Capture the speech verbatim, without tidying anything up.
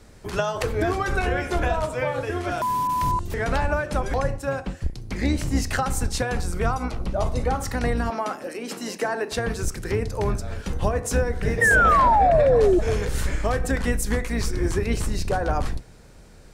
Lauf, du mit der Hütte, Nein, Leute, heute richtig krasse Challenges. Wir haben auf den ganzen Kanälen haben wir richtig geile Challenges gedreht und heute geht's heute geht's wirklich richtig geil ab.